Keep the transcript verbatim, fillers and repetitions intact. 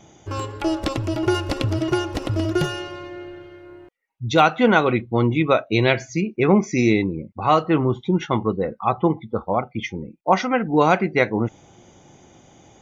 জাতীয় নাগরিক পঞ্জি বা এনআরসি এবং সিএএ নিয়ে ভারতের মুসলিম সম্প্রদায়ের আতঙ্কিত হওয়ার কিছু নেই। অসমের গুয়াহাটিতে এক